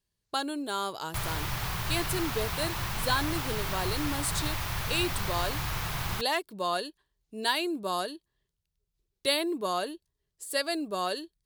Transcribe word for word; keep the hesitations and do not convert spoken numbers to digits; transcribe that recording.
پنُن ناو آسان کینٛژن بہتر زاننہٕ یِنہٕ والٮ۪ن منٛز چھِ ایٹ بال، بلیک بال، ناین بال، ٹین بال، سیون بال۔